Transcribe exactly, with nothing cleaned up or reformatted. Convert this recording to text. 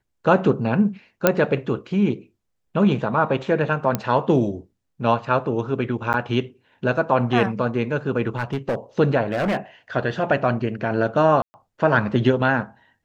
ก็จุดนั้นก็จะเป็นจุดที่น้องหญิงสามารถไปเที่ยวได้ทั้งตอนเช้าตรู่เนาะเช้าตรู่ก็คือไปดูพระอาทิตย์แล้วก็ตอนเย็นตอนค่ะเย็นก็คือไปดูพระอาทิตย์ตกส่วนใหญ่แล้วเนี่ยเขาจะชอบไปตอนเย็นกันแล้วก็ฝรั่งจะเยอะมาก